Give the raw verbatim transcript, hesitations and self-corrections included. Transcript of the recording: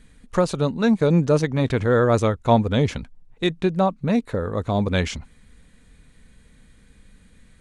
President Lincoln designated her as a combination. It did not make her a combination.